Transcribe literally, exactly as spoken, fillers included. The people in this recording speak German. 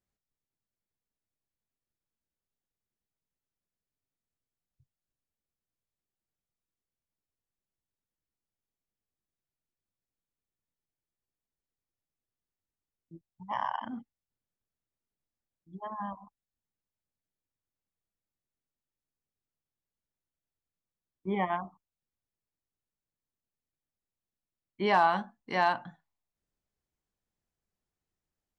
Ja, ja, ja, ja, ja.